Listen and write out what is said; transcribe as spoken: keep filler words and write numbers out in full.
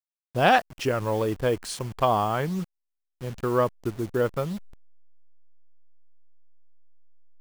That generally takes some time, interrupted the Gryphon.